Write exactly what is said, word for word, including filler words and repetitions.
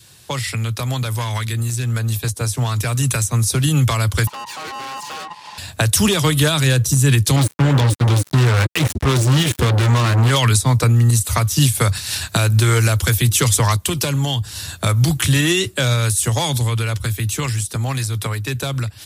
Proche notamment d'avoir organisé une manifestation interdite à Sainte-Soline par la préfecture. À tous les regards et attiser les tensions dans ce dossier explosif. Demain à Niort, le centre administratif de la préfecture sera totalement bouclé. Sur ordre de la préfecture, justement, les autorités tablent